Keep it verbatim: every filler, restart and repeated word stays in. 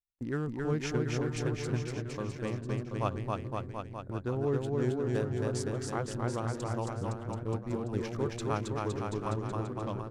The Iroquois showed intentions of banning fight. The Delawares knew that if they would be only a short time before the time would come.